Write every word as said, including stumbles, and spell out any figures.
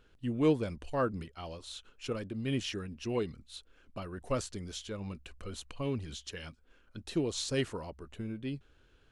You will then pardon me, Alice, should I diminish your enjoyments by requesting this gentleman to postpone his chant until a safer opportunity.